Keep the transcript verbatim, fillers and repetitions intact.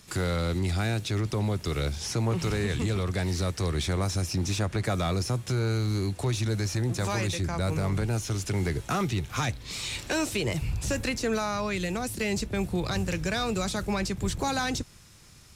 că Mihai a cerut o mătură, să măture el, el organizatorul, și ăla s-a simțit și a plecat, dar a lăsat uh, coșile de semințe acolo și de am venit să-l strâng de gât. În fine, hai! În fine, să trecem la oile noastre, începem cu underground-ul, așa cum a început școala, a început